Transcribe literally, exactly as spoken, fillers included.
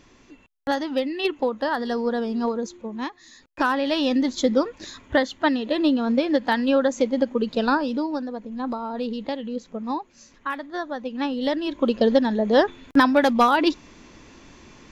அதாவது வெந்நீர் போட்டு அதில் ஊற வைங்க ஒரு ஸ்பூனை. காலையில் எழுந்திரிச்சதும் ப்ரெஷ் பண்ணிவிட்டு நீங்கள் வந்து இந்த தண்ணியோட சேர்த்து இதை குடிக்கலாம். இதுவும் வந்து பார்த்திங்கன்னா பாடி ஹீட்டை ரிடியூஸ் பண்ணும். அடுத்தது பார்த்திங்கன்னா இளநீர் குடிக்கிறது நல்லது. நம்மளோட பாடி